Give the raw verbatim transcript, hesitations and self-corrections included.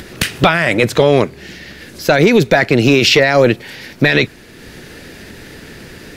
Bang, it's gone. So he was back in here, showered, manic.